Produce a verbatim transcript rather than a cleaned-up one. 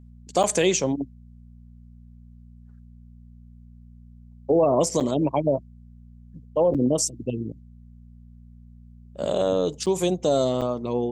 بتعرف تعيش عموما. هو اصلا اهم حاجه تطور من نفسك دايما. أه تشوف انت لو